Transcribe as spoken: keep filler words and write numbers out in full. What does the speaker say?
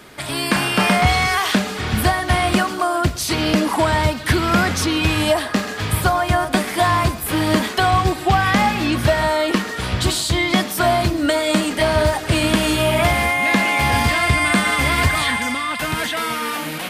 再没有母亲会哭泣，所有的孩子都会飞，这世界最美的一页。